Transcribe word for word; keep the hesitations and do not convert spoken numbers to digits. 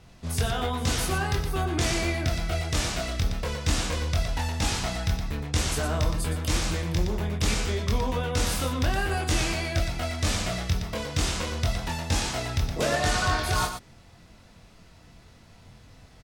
Sounds right for me. Down to keep me moving, keep me grooving with the melody. Well, I talk